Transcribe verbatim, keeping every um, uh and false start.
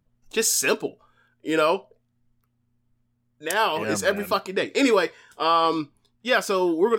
Just simple, you know? Now yeah, it's man. every fucking day. Anyway, um, yeah, so we're